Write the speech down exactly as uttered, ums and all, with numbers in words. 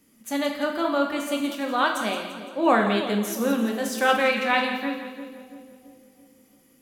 Send a Cocoa Mocha signature latte, or make them swoon with a strawberry dragon fruit.